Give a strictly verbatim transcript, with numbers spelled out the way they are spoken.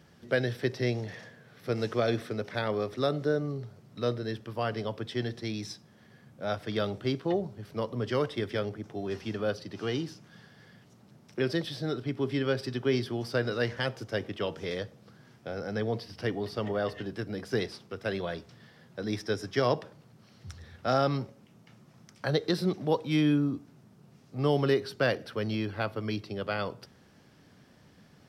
Benefiting from the growth and the power of London, London is providing opportunities uh, for young people, if not the majority of young people with university degrees. It was interesting that the people with university degrees were all saying that they had to take a job here uh, and they wanted to take one somewhere else, but it didn't exist. But anyway, at least there's a job. Um, and it isn't what you normally expect when you have a meeting about